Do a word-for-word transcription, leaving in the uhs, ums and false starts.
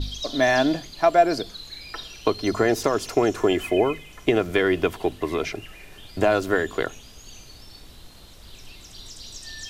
And how bad is it? Look, Ukraine starts twenty twenty-four in a very difficult position. That is very clear.